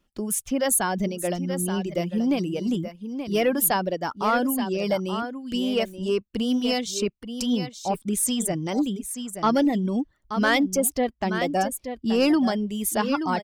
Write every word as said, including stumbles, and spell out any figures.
ಮತ್ತು ಸ್ಥಿರ ಸಾಧನೆಗಳನ್ನು ನೀಡಿದ ಹಿನ್ನೆಲೆಯಲ್ಲಿ ಎರಡು ಸಾವಿರದ ಆರು ಏಳನೇ ಪಿಎಫ್ಎ ಪ್ರೀಮಿಯರ್‌ಶಿಪ್ ಟೀಮ್ ಆಫ್ ದಿ ಸೀಸನ್‌ನಲ್ಲಿ ಅವನನ್ನು ಮ್ಯಾಂಚೆಸ್ಟರ್ ತಂಡದ ಏಳು ಮಂದಿ ಸಹ